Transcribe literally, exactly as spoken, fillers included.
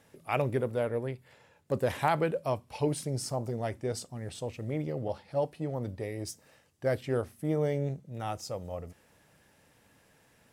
I don't get up that early, but the habit of posting something like this on your social media will help you on the days that you're feeling not so motivated.